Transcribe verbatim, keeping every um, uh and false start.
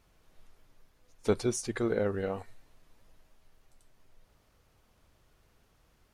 Statistical area.